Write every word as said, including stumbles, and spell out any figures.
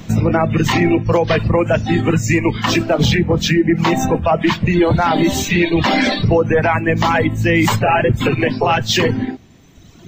Smo na brzinu, probaj prodati vrzinu. Čitav život živim nisko pa bi bio na visinu. Poderane majice i stare crne hlače.